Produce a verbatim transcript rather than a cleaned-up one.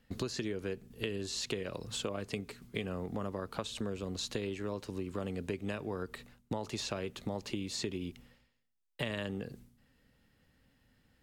Simplicity of it is scale. So I think, you know, one of our customers on the stage, relatively running a big network, multi-site, multi-city, and